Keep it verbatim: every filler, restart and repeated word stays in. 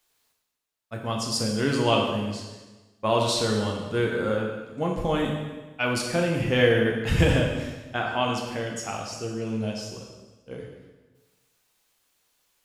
like Mats was saying, there is a lot of things, but I'll just share one. There, uh, one point, I was cutting hair at Hana's parents' house. They're really nice there.